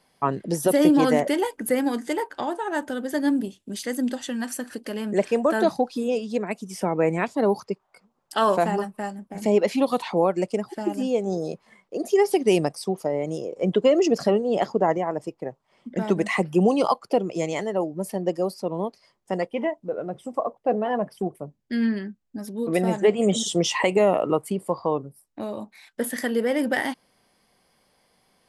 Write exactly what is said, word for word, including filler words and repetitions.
بالظبط زي ما قلت كده. لك زي ما قلت لك اقعد على الترابيزه جنبي، مش لازم تحشر نفسك في الكلام. لكن برضو طب اخوكي يجي معاكي دي صعبه، يعني عارفه لو اختك اه فاهمه، فعلا فعلا فعلا فهيبقى في لغه حوار. لكن اخوكي فعلا دي يعني انتي نفسك زي مكسوفه، يعني انتوا كده مش بتخلوني اخد عليه على فكره، انتوا فعلا. بتحجموني اكتر. يعني انا لو مثلا ده جواز صالونات فانا كده ببقى مكسوفه اكتر ما انا مكسوفه. امم مظبوط فبالنسبه فعلا. لي مش مش حاجه لطيفه خالص. اه بس خلي بالك بقى،